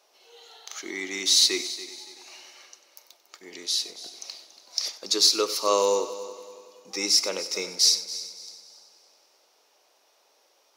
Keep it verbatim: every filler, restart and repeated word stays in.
Pretty sick. Pretty sick. I just love how these kind of things